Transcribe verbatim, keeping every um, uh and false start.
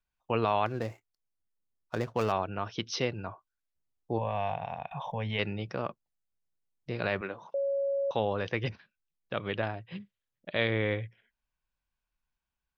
ครัวร้อนเลยเขาเรียกครัวร้อนเนาะคิทเช่นเนาะครัวครัวเย็นนี่ก็เรียกอะไรไปเลยโคอะไรสักอย่างจำไม่ได้เออ